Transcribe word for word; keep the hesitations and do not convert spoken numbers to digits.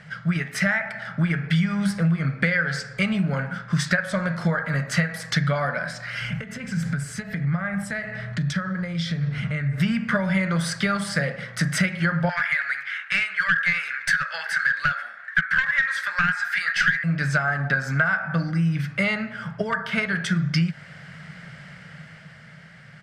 We attack, we abuse, and we embarrass anyone who steps on the court and attempts to guard us. It takes a specific mindset, determination, and the pro handle skill set to take your ball handling and your game to the ultimate level. The Pro Handle's philosophy and training design does not believe in or cater to deep